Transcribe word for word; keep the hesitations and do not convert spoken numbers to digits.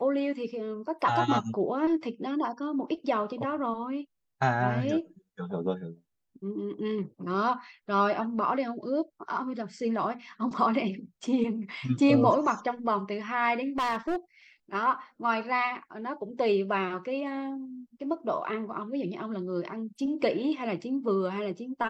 ô liu thì khi- tất cả các mặt À, của thịt nó đã có một ít dầu trên đó rồi. à hiểu, Đấy. hiểu, hiểu rồi, hiểu rồi. Ừ, ừ, ừ. Đó rồi ông bỏ đi ông ướp, à, ông đọc xin lỗi, ông bỏ đi chiên Ừ, chiên ừ, mỗi mặt trong vòng từ hai đến ba phút. Đó, ngoài ra nó cũng tùy vào cái à, cái mức độ ăn của ông, ví dụ như ông là người ăn chín kỹ hay là chín vừa hay là chín tái